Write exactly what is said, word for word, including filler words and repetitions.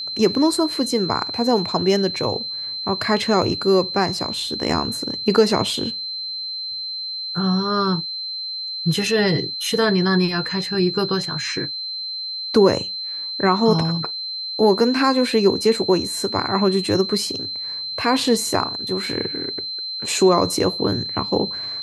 也不能算附近吧，它在我们旁边的州，然后开车要一个半小时的样子，一个小时。啊，你就是去到你那里要开车一个多小时。对，然后他，哦，我跟他就是有接触过一次吧，然后就觉得不行。他是想就是说要结婚，然后